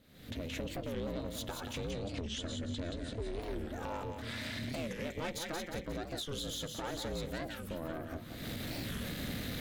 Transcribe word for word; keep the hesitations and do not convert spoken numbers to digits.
It might strike people that this was a surprising event for